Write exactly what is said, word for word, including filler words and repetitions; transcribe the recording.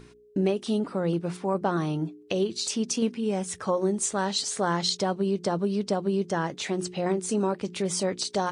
Make inquiry before buying. H T T P S colon slash slash w w w dot transparency market research dot